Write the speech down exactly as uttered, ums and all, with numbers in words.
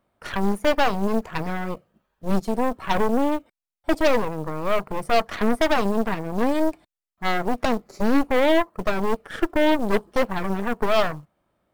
강세가 있는 단어 위주로 발음을 해줘야 되는 거예요. 그래서 강세가 있는 단어는 어, 일단 길고 그 다음에 크고 높게 발음을 하고요.